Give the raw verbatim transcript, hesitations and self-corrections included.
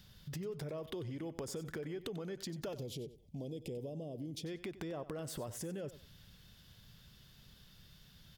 દિયો ધરાવતો હીરો પસંદ કરીએ તો મને ચિંતા થશે. મને કહેવામાં આવ્યું છે કે તે આપણા સ્વાસ્થ્યને